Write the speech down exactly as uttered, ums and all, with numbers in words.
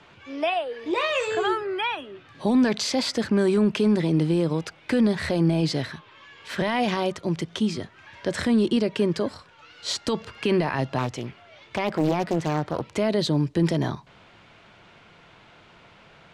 Nee. Nee. Gewoon nee. honderdzestig miljoen kinderen in de wereld kunnen geen nee zeggen. Vrijheid om te kiezen. Dat gun je ieder kind toch? Stop kinderuitbuiting. Kijk hoe jij kunt helpen op terdesom punt n l.